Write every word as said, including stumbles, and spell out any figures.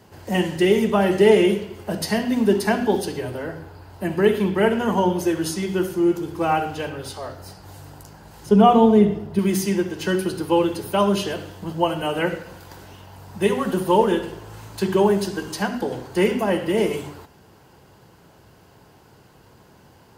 And day by day, attending the temple together and breaking bread in their homes, they received their food with glad and generous hearts. So not only do we see that the church was devoted to fellowship with one another, they were devoted to going to the temple day by day